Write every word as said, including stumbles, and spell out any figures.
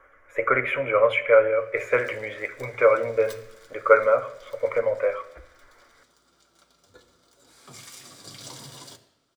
Ces collections du Rhin supérieur et celles du musée Unterlinden de Colmar sont complémentaires.